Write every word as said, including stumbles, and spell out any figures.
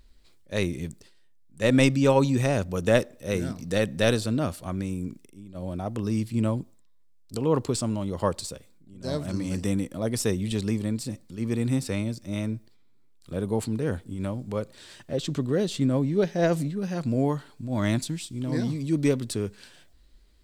hey, if that may be all you have, but that, hey, yeah. that that is enough. I mean, you know, and I believe, you know, the Lord will put something on your heart to say. You know, Definitely. I mean, and then, it, like I said, you just leave it in leave it in His hands and let it go from there. You know, but as you progress, you know, you will have you will have more more answers. You know, yeah. you you'll be able to